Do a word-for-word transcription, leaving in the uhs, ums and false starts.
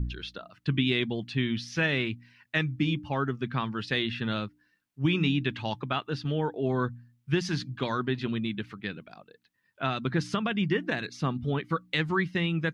stuff to be able to say and be part of the conversation of, we need to talk about this more, or this is garbage and we need to forget about it. Uh, because somebody did that at some point for everything that